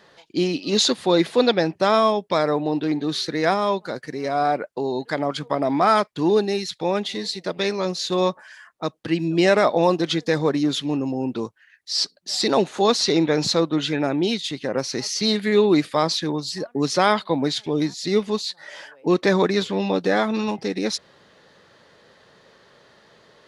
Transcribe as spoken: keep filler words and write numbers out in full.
E isso foi fundamental para o mundo industrial, a criar o Canal de Panamá, túneis, pontes, e também lançou a primeira onda de terrorismo no mundo. Se não fosse a invenção do dinamite, que era acessível e fácil usar como explosivos, o terrorismo moderno não teria